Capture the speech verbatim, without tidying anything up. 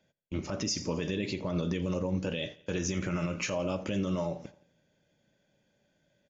Infatti si può vedere che quando devono rompere per esempio una nocciola prendono